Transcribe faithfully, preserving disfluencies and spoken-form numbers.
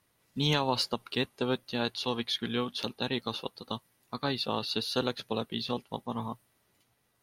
Nii avastabki ettevõtja, et sooviks küll jõudsalt äri kasvatada, aga ei saa, sest selleks pole piisavalt vaba raha.